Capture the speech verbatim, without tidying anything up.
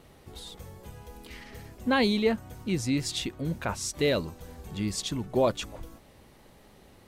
Na ilha existe um castelo de estilo gótico.